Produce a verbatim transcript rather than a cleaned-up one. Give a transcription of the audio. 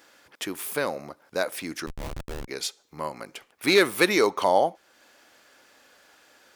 to film that future Las Vegas moment. Via video call,